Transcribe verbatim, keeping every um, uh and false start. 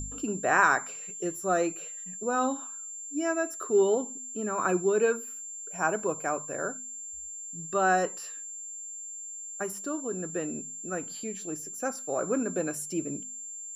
looking back, it's like, well, yeah, that's cool. You know, I would have had a book out there, but I still wouldn't have been, like, hugely successful. I wouldn't have been a Stephen